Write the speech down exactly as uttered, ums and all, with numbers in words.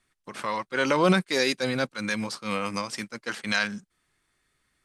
por favor. Pero lo bueno es que de ahí también aprendemos, ¿no? Siento que al final